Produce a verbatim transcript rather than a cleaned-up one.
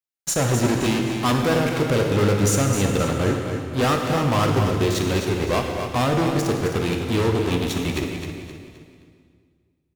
സാഹചര്യത്തിൽ അന്താരാഷ്ട്ര തലത്തിലുള്ള വിസ നിയന്ത്രണങ്ങൾ, യാത്രാ മാർഗനിർദ്ദേശങ്ങൾ എന്നിവ ആരോഗ്യ സെക്രട്ടറി യോഗത്തിൽ വിശദീകരിച്ചു.